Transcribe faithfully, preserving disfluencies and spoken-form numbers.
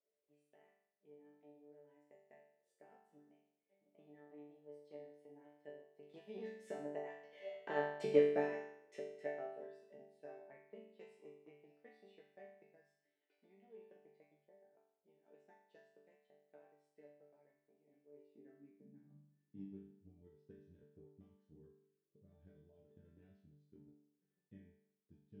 that, you know, and you realize that that's God's money, and, you know, and He was generous enough to, to give you some of that, uh, to give back to, to others. And so I think just it, it increases your faith because you know you're going to be taken care of. You know, it's not just the paycheck. God is still providing for you in ways you don't even know. Even when we were stationed at Fort Knox, where I had a lot of international students, and the